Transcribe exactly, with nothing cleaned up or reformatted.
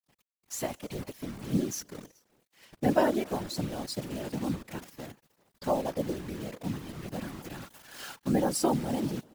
Säkert inte för min skull. Men varje gång som jag serverade honom kaffe talade vi mer och mer med varandra. Och medan sommaren gick